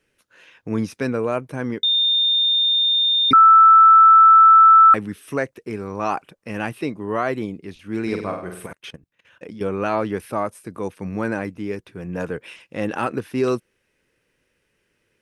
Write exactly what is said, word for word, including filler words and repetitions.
And when you spend a lot of time you're I reflect a lot, and I think writing is really about reflection. Uh, You allow your thoughts to go from one idea to another, and out in the field